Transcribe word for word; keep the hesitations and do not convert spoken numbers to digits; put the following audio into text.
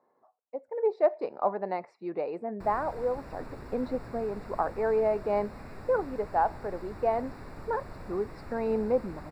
it's going to be shifting over the next few days, and that will start to inch its way into our area again. It'll heat us up for the weekend. Not too extreme, mid